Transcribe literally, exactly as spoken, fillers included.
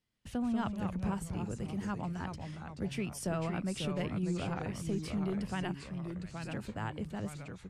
filling up their capacity, what they can have on that retreat. So uh, make sure that you uh, stay tuned in to find out for that, if that is